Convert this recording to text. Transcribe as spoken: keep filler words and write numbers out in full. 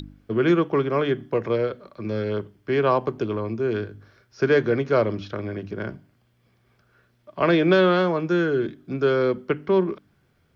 வெளியுறவு கொள்கையினால ஏற்படுற அந்த பேர் ஆபத்துகளை வந்து சரியாக கணிக்க ஆரம்பிச்சிட்டாங்கன்னு நினைக்கிறேன். ஆனால் என்ன வந்து இந்த பெற்றோர்